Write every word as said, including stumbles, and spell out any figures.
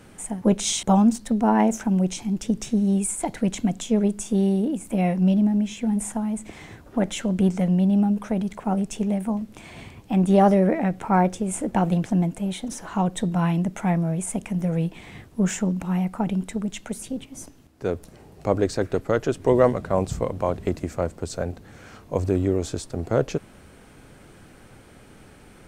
Which bonds to buy, from which entities, at which maturity, is there a minimum issuance size, what will be the minimum credit quality level. And the other uh, part is about the implementation, so how to buy in the primary, secondary, who should buy according to which procedures. The public sector purchase program accounts for about eighty-five percent of the Eurosystem purchase.